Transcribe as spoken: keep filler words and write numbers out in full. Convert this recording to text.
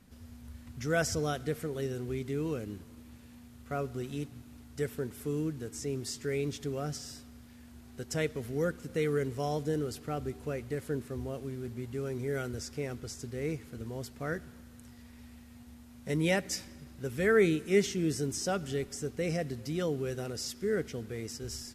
dress a lot differently than we do and probably eat different food that seems strange to us. The type of work that they were involved in was probably quite different from what we would be doing here on this campus today for the most part. And yet, the very issues and subjects that they had to deal with on a spiritual basis